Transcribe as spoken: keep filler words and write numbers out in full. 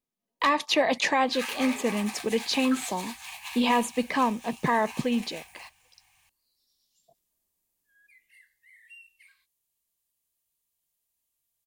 After a tragic incident with a chainsaw, he has become a paraplegic.